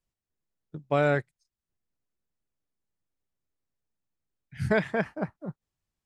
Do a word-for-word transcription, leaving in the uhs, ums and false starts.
Bayağı